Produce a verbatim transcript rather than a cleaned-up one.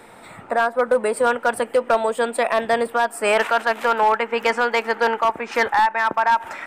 transfer to basic on कर सकते हो प्रमोशन से, एंड देन इसके बाद शेयर कर सकते हो, नोटिफिकेशन देख सकते हो, इनका ऑफिशियल ऐप यहाँ पर आप